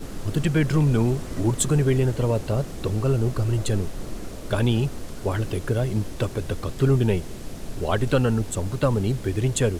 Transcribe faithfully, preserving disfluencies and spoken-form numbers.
మొదటి బెడ్రూమ్ను ఊడ్చుకొని వెళ్ళిన తర్వాత దొంగలను గమనించాను, కానీ వాళ్ళ దగ్గర ఇంత పెద్ద కత్తులుండినాయి. వాటితో నన్ను చంపుతామని బెదిరించారు.